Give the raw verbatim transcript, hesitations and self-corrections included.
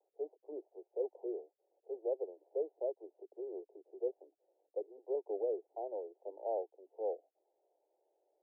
His proof was so clear, his evidence so sharply superior to tradition, that he broke away finally from all control.